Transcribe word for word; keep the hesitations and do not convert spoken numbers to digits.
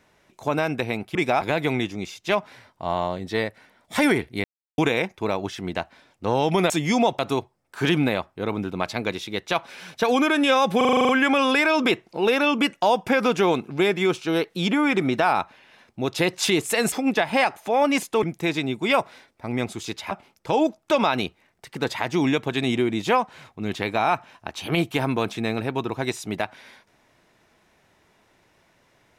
권한대행 김비가 자가격리 중이시죠. 어, 이제 화요일 예, 올해 돌아오십니다. 너무나 유머봐도 그립네요. 여러분들도 마찬가지시겠죠? 자, 오늘은요, 볼륨을 little bit, little bit 업해도 좋은 라디오쇼의 일요일입니다. 뭐, 재치, 센스, 송자, 해악, 퍼니스토 임태진이고요. 박명수 씨, 자, 더욱더 많이, 특히 더 자주 울려 퍼지는 일요일이죠. 오늘 제가 재미있게 한번 진행을 해보도록 하겠습니다.